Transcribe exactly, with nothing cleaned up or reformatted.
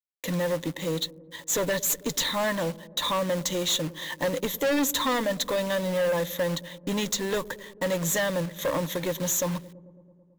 can never be paid. So that's eternal tormentation. And if there is torment going on in your life, friend, you need to look and examine for unforgiveness somewhere.